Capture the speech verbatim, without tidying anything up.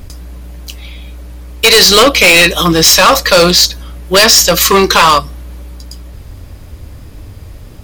It is located on the south coast, west of Funchal.